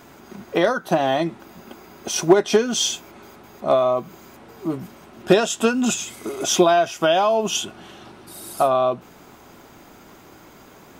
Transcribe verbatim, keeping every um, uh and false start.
air tank, switches, uh, pistons slash valves, uh,